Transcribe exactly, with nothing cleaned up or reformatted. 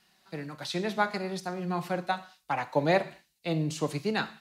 pero en ocasiones va a querer esta misma oferta para comer en su oficina.